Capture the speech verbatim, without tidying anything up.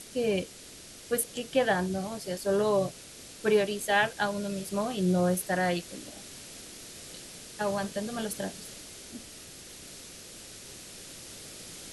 que, pues, ¿qué queda, no? O sea, solo priorizar a uno mismo y no estar ahí como aguantándome los tratos.